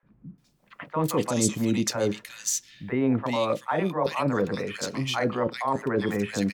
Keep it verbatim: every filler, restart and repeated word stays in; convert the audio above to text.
It's also it's funny to me because being from a, I didn't grow up on a reservation. I grew up off the reservation